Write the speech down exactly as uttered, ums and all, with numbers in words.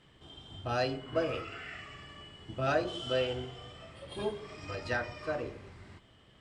ભાઈ બહેન ભાઈ બહેન ખૂબ મજાક કરે.